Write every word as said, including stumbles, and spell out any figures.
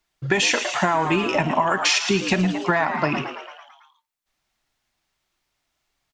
Bishop Proudie and Archdeacon Grantly.